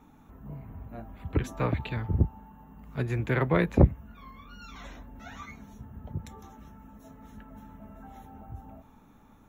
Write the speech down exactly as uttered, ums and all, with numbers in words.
В приставке один терабайт.